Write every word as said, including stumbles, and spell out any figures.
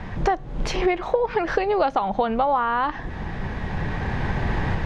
แต่ชีวิตคู่มันขึ้นอยู่กับสองคนปะวะ